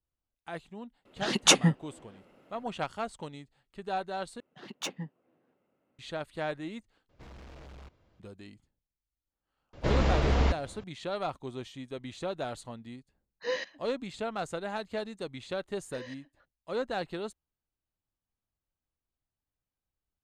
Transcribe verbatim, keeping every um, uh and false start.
اکنون کمی تمرکز کنید و مشخص کنید که در درس پیشرفت کرده اید داده اید. آیا برای درس بیشتر وقت گذاشتید و بیشتر درس خواندید؟ آیا بیشتر مسئله حل کردید و بیشتر تست زدید؟ آیا در کلاس